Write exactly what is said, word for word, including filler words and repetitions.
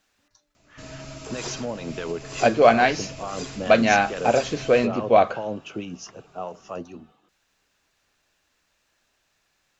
Altua naiz, baina arrazoi zuen tipoak.